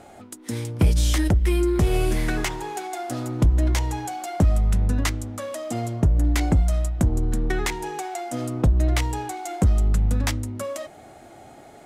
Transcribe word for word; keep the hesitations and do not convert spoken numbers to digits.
It should be me.